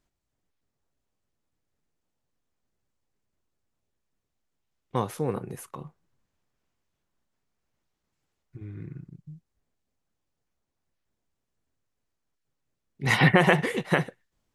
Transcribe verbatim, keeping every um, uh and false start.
あ、そうなんですか。うん。